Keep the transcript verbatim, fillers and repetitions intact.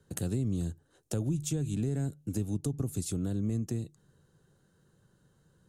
academia, Tawichi Aguilera debutó profesionalmente